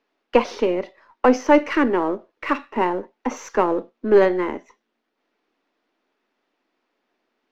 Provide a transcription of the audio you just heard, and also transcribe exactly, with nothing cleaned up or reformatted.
Gellir, oesoedd canol, capel, ysgol, mlynedd.